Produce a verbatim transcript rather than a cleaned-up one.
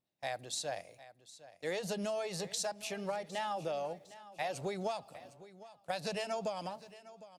have to say. There is a noise exception right now, though, as we welcome President Obama